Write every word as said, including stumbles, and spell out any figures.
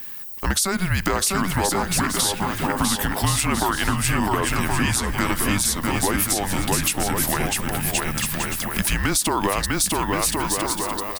I'm excited to be back here with Robert Gibbs for the conclusion of our interview about the amazing benefits of a lifelong engagement with Wench. If you missed our last, missed our last, our last,